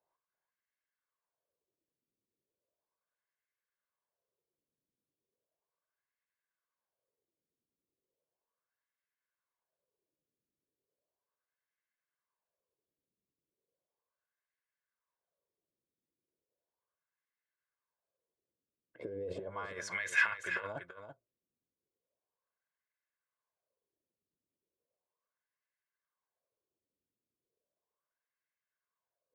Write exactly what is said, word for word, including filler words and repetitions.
Energia mais, mais rápido, rápido, né?